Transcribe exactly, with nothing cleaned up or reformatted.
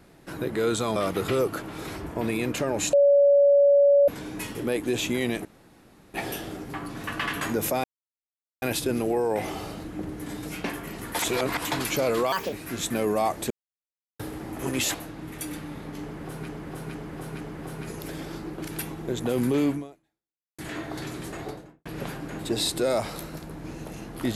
that goes on uh, the hook on the internal st to make this unit the finest in the world. So I'm going to try to rock it. There's no rock to it. When you, there's no movement. Just uh,